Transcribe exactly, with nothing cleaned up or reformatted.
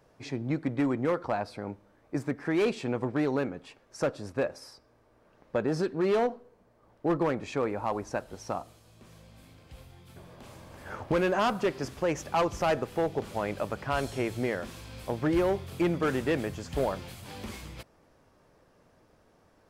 you could do in your classroom is the creation of a real image, such as this. But is it real? We're going to show you how we set this up. When an object is placed outside the focal point of a concave mirror, a real inverted image is formed.